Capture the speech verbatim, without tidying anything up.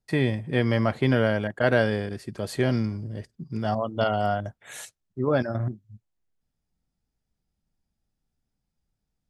Sí, eh, me imagino la, la cara de, de situación, es una onda. Y bueno,